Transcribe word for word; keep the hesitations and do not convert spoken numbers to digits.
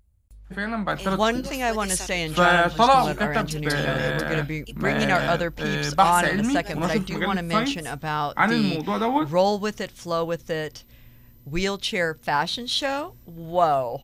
One thing I want to say, and John, I'm just going to let our engineer know that we're going to be bringing our other peeps on in a second, but I do want to mention about the Roll With It, Flow With It wheelchair fashion show. Whoa.